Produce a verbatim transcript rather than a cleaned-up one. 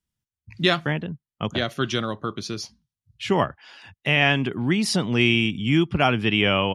Yeah. Brandon? Okay. Yeah, for general purposes. Sure. And recently you put out a video